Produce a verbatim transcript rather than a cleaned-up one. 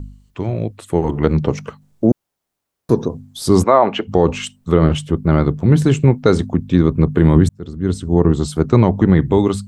от твоя гледна точка? Съзнавам, че повече време ще ти отнеме да помислиш, но тези, които идват на Прима Виста, разбира се, говорих за света, но ако има и български